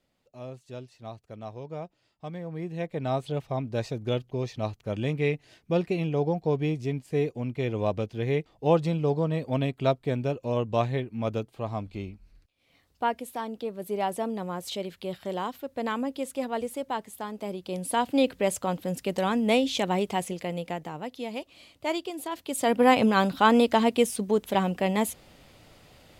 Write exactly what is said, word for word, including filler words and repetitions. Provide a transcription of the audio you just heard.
जल्द शिनाख्त करना होगा। हमें उम्मीद है कि ना सिर्फ हम दहशतगर्द को शिनाख्त कर लेंगे बल्कि इन लोगों को भी जिनसे उनके रवाबत रहे और जिन लोगों ने उन्हें क्लब के अंदर और बाहर मदद फराहम की। पाकिस्तान के वज़ीर-ए-आज़म नवाज शरीफ के खिलाफ पनामा केस के हवाले से पाकिस्तान तहरीक इंसाफ ने एक प्रेस कॉन्फ्रेंस के दौरान नई शवाहिद हासिल करने का दावा किया है। तहरीक इंसाफ के सरबराह इमरान खान ने कहा कि सबूत फराहम करना